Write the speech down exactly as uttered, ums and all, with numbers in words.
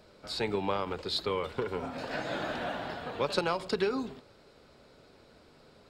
Single mom at the store. What's an elf to do?